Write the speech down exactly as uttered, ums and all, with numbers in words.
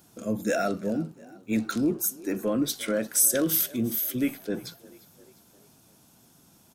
of the album includes the bonus track "Self-Inflicted".